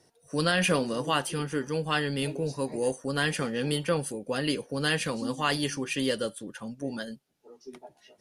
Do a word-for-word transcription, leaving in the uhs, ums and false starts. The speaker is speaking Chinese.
湖南省文化厅是中华人民共和国湖南省人民政府管理湖南省文化艺术事业的组成部门。